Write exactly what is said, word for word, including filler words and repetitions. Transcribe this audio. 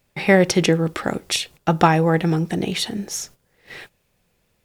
heritage a reproach, a byword among the nations.